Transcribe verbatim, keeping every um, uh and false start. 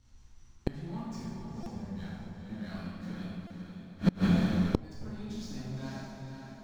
It's pretty interesting that